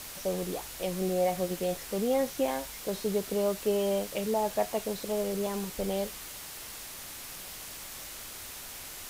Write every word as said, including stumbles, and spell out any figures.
seguridad. Es un liderazgo que tiene experiencia, entonces yo creo que es la carta que nosotros deberíamos tener